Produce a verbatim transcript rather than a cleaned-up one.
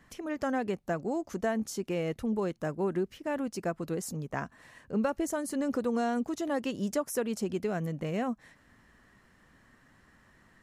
팀을 떠나겠다고 구단 측에 통보했다고 르피가루지가 보도했습니다. 음바페 선수는 그동안 꾸준하게 이적설이 제기돼 왔는데요.